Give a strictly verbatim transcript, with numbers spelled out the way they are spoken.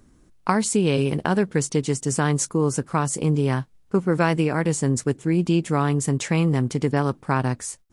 R C A and other prestigious design schools across India, who provide the artisans with three D drawings and train them to develop products.